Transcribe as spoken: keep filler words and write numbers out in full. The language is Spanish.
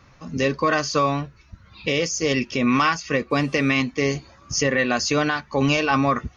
del corazón es el que más frecuentemente se relaciona con el amor.